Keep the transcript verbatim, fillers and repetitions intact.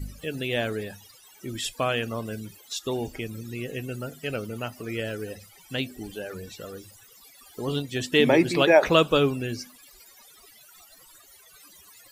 in the area who was spying on him, stalking in the in the you know in the Napoli area, Naples area. Sorry, it wasn't just him. Maybe it was like that... club owners.